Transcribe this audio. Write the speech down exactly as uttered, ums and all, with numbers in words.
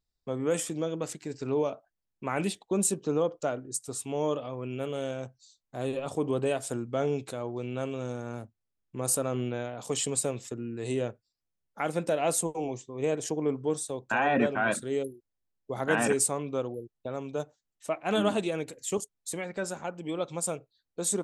ما بيبقاش في دماغي بقى فكره اللي هو ما عنديش كونسبت اللي هو بتاع الاستثمار، او ان انا اخد ودائع في البنك، او ان انا مثلا اخش مثلا في اللي هي، عارف انت الاسهم وهي شغل البورصه والكلام ده عارف عارف المصريه، وحاجات زي عارف. ساندر والكلام ده. فانا مم. الواحد يعني ك- شفت سمعت كذا حد بيقول لك مثلا اصرف